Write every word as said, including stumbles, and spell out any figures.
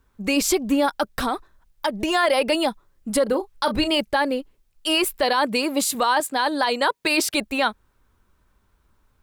ਦਰਸ਼ਕ ਦੀਆਂ ਅੱਖਾਂ ਅੱਡੀਆਂ ਰਹਿ ਗਈਆਂ ਜਦੋਂ ਅਭਿਨੇਤਾ ਨੇ ਇਸ ਤਰ੍ਹਾਂ ਦੇ ਵਿਸ਼ਵਾਸ ਨਾਲ ਲਾਈਨਾਂ ਪੇਸ਼ ਕੀਤੀਆਂ।